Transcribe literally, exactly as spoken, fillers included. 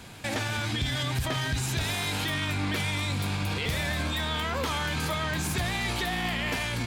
Have you forsaken me? In your heart forsaken?